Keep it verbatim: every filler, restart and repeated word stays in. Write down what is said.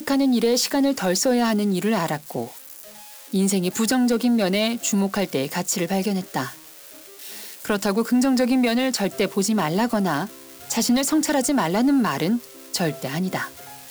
하는 일에 시간을 덜 써야 하는 이유를 알았고 인생의 부정적인 면에 주목할 때의 가치를 발견했다. 그렇다고 긍정적인 면을 절대 보지 말라거나 자신을 성찰하지 말라는 말은 절대 아니다.